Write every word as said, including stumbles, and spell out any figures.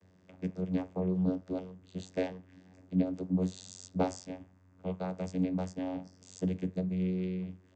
Fiturnya volume tone system. Ini untuk bus bassnya. Kalau ke atas ini bassnya sedikit lebih